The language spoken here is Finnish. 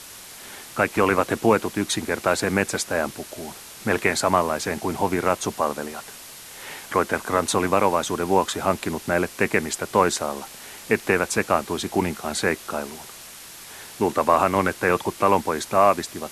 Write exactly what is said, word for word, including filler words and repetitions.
Kaikki olivat he puetut yksinkertaiseen metsästäjän pukuun, melkein samanlaiseen kuin hovin ratsupalvelijat. Reuterkrantz oli varovaisuuden vuoksi hankkinut näille tekemistä toisaalla, etteivät sekaantuisi kuninkaan seikkailuun. Luultavaahan on, että jotkut talonpojista aavistivat